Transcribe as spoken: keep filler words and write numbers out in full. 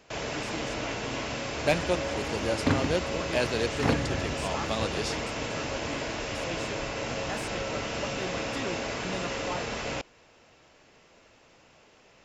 Bangkok was estimated as a representative of Bangladesh.